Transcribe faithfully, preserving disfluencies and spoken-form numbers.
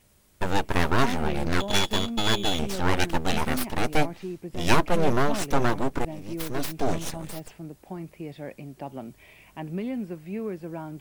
Вы продолжили, но при этом ладони человека были раскрыты, я понимал, что могу проявить настойчивость.